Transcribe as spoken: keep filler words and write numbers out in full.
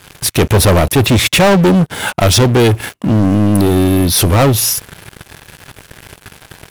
pozałatwiać i chciałbym, ażeby mm, Suwałcy